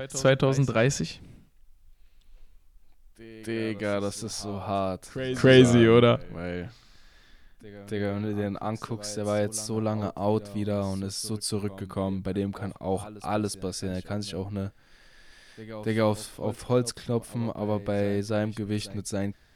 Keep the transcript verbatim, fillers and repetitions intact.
zwanzig dreißig? Digga, das ist so hart. Crazy, Crazy oder? Weil, Digga, wenn du den anguckst, der war jetzt so lange out wieder und ist so zurückgekommen. Bei dem kann auch alles passieren. Er kann sich auch eine Digga auf, auf Holz klopfen, aber bei seinem Gewicht mit seinen